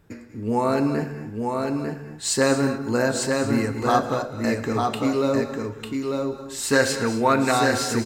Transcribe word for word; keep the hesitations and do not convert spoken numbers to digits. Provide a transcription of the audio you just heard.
One, one, seven, left, seven, via Papa, Echo, Kilo, Echo, Kilo, Cessna, one, nine, six.